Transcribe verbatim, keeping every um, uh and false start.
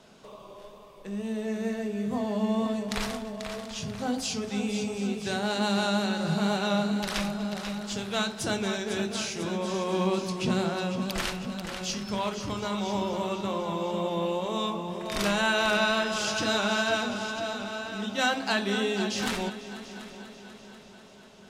ای وای چقدر شدی در هم، چقدر تنت شد کم، چی کار کنم حالا لشکر میگن علی شما